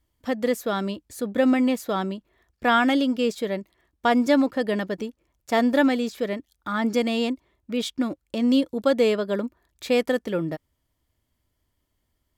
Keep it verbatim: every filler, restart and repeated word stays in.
വീരഭദ്രസ്വാമി, സുബ്രഹ്മണ്യസ്വാമി, പ്രാണലിംഗേശ്വരൻ, പഞ്ചമുഖഗണപതി, ചന്ദ്രമലീശ്വരൻ, ആഞ്ജനേയൻ, വിഷ്ണു എന്നീ ഉപദേവകളും ക്ഷേത്രത്തിലുണ്ട്.